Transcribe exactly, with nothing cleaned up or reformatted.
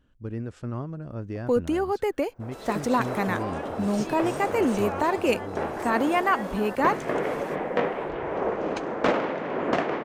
ᱯᱟᱹᱛᱭᱟᱹᱣ ᱦᱚᱛᱮᱛᱮ ᱪᱟᱪᱞᱟᱜ ᱠᱟᱱᱟ᱾ ᱱᱚᱝᱠᱟ ᱞᱮᱠᱟᱛᱮ ᱞᱮᱛᱟᱲ ᱜᱮ ᱠᱟᱹᱨᱤᱭᱟᱱᱟᱜ ᱵᱷᱮᱜᱟᱨ